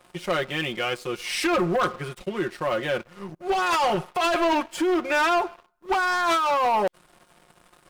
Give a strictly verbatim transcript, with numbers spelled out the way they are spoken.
You try again, you guys, so it should work because it's only a try again. Wow, five oh two now. Wow.